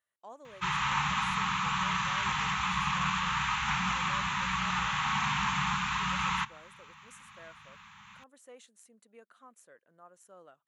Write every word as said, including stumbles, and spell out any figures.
All the ladies in Apex City were more valuable than Missus Fairford and had a larger vocabulary. The difference was that with Missus Fairford, conversation seemed to be a concert and not a solo.